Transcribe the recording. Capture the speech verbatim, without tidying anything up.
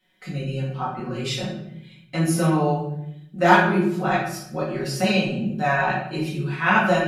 Canadian population. And so that reflects what you're saying, that if you have that